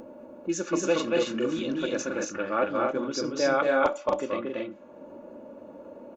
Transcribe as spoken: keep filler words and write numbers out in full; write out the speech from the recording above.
Diese Verbrechen dürfen nie in Vergessenheit geraten und wir müssen der Opfer gedenken.